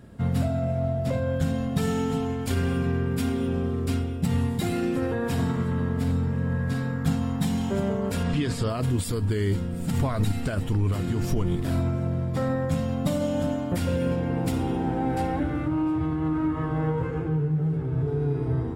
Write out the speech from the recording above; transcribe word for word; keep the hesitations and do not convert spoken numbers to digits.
Piesă adusă de Fan Teatru Radiofonic.